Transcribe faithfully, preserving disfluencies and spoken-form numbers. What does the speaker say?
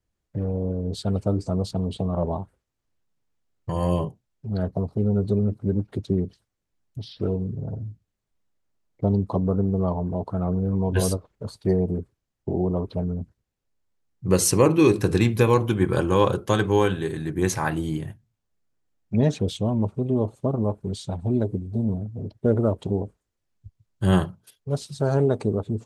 آه، سنة تالتة مثلا وسنة رابعة. اه. يعني كانوا في بينزلوا تدريب كتير، بس آه، كانوا مكبرين دماغهم أو كانوا عاملين الموضوع بس ده اختياري في أولى وتانية. بس برضو التدريب ده برضو بيبقى اللي هو الطالب هو اللي, اللي بيسعى ليه يعني. ماشي، بس هو المفروض يوفر لك ويسهل لك الدنيا، انت كده كده هتروح، اه. بس يسهل لك يبقى فيه